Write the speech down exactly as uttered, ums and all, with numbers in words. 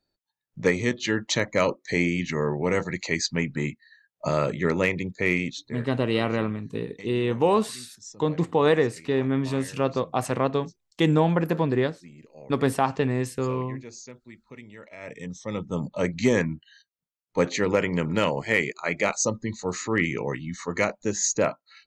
They hit your checkout page or whatever the case may be, uh, your landing page. Me encantaría realmente. Eh, vos, con tus poderes que me mencionaste hace rato, hace rato, ¿qué nombre te pondrías? ¿No pensaste en eso? So you're just simply putting your ad in front of them again, but you're letting them know, hey, I got something for free, or you forgot this step.